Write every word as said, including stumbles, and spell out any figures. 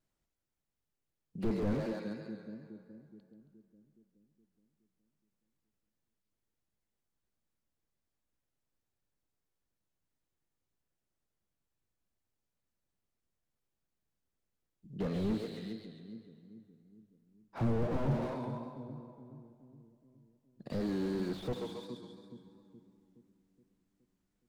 جدا. جميل. هواء الصوت